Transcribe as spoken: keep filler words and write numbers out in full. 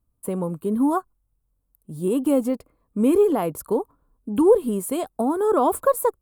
سے ممکن ہوا۔ یہ گیجٹ میری لائٹس کو دور ہی سے آن اور آف کر سکتا